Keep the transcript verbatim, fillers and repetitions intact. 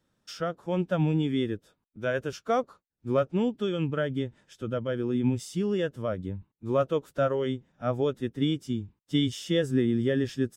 Шак он тому не верит. Да это ж как? Глотнул той он браги, что добавило ему силы и отваги. Глоток второй, а вот и третий. Те исчезли, Илья лишь лицо